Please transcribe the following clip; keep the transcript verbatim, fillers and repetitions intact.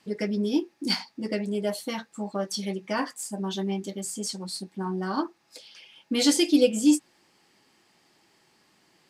le cabinet, le cabinet d'affaires pour euh, tirer les cartes. Ça ne m'a jamais intéressé sur ce plan-là. Mais je sais qu'il existe